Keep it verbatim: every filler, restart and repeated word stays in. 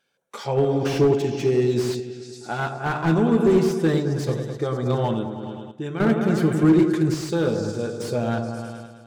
coal shortages, uh, and all of these things are going on. And the Americans were really concerned that uh,